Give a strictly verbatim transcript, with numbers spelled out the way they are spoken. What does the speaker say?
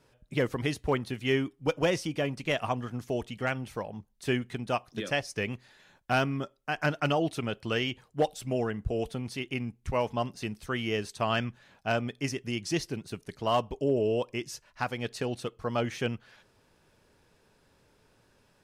you know, from his point of view, wh- where's he going to get one hundred forty grand from to conduct the yep. testing? Um, and, and ultimately, what's more important in twelve months, in three years' time? Um, is it the existence of the club, or it's having a tilt at promotion?